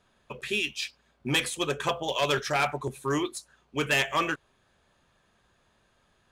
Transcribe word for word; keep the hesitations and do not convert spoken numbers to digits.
a peach mixed with a couple other tropical fruits with that under